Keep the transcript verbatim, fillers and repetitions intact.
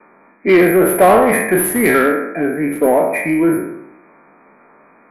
He is astonished to see her, as he thought she was